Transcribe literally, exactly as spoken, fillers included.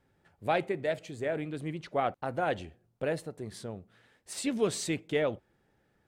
vai ter déficit zero em dois mil e vinte e quatro. Haddad, presta atenção. Se você quer